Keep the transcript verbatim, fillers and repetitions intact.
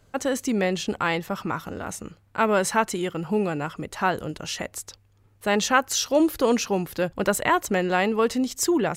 hatte es die Menschen einfach machen lassen. Aber es hatte ihren Hunger nach Metall unterschätzt. Sein Schatz schrumpfte und schrumpfte, und das Erzmännlein wollte nicht zulassen,